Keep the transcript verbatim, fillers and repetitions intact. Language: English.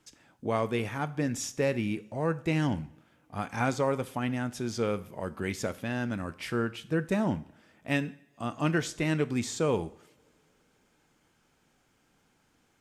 while they have been steady, are down, uh, as are the finances of our Grace F M and our church. They're down, and uh, understandably so.